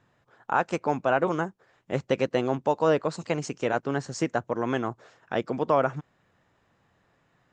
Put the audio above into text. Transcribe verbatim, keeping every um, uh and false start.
a que comprar una este, que tenga un poco de cosas que ni siquiera tú necesitas, por lo menos. Hay computadoras